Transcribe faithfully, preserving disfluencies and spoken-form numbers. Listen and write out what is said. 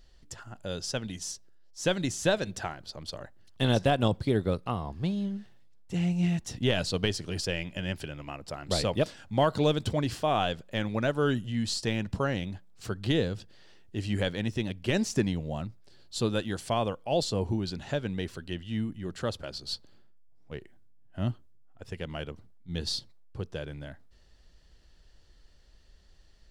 uh, seventy, seventy-seven times. I'm sorry. And at that note, Peter goes, oh, man. Dang it. Yeah, so basically saying an infinite amount of times. Right. So yep. Mark eleven twenty-five, and whenever you stand praying, forgive if you have anything against anyone, so that your Father also who is in heaven may forgive you your trespasses. Wait, huh? I think I might have misput that in there.